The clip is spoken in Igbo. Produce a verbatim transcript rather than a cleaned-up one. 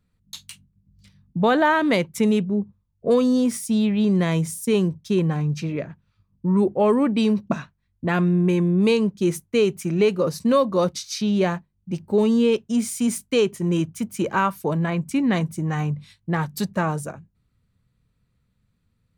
Bola Ahmed Tinubu, onye isi iri na ise nke Naịjirịa, rụrụ ọrụ dị mkpa na mmemme nke steeti Lagos n'oge ọchịchị ya dịka onye isi steeti n'etiti afọ nineteen ninety-nine na two thousand.